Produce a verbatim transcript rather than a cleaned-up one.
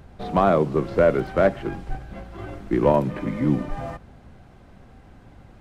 Smiles of satisfaction belong to you.